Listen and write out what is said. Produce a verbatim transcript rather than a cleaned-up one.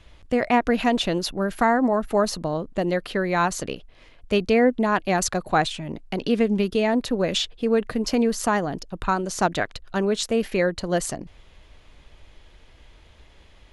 Their apprehensions were far more forcible than their curiosity. They dared not ask a question, and even began to wish he would continue silent upon the subject on which they feared to listen.